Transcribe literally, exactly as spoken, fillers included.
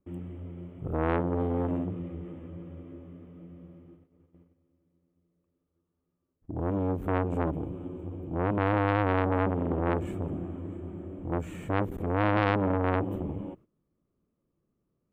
والفجر وما العشر والشفاعة